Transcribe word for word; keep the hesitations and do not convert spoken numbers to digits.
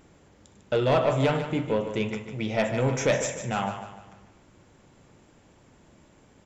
A lot of young people think we have no threats now.